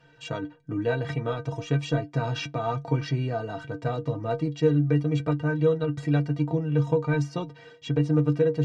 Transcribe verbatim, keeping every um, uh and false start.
למשל, לולא הלחימה, אתה חושב שהייתה השפעה כלשהי על ההחלטה הדרמטית של בית המשפט העליון על פסילת התיקון לחוק היסוד, שבעצם מבטל את